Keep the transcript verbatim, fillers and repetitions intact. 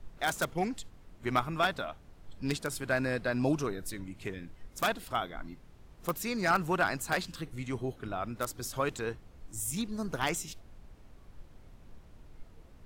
Erster Punkt, wir machen weiter. Nicht, dass wir deine, dein Mojo jetzt irgendwie killen. Zweite Frage, Ami. Vor zehn Jahren wurde ein Zeichentrickvideo hochgeladen, das bis heute siebenunddreißig